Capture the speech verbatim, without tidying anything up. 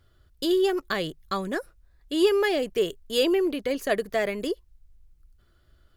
EMI అవునా EMI అయితే ఏమేం డీటెయిల్స్ అడుగుతారండీ?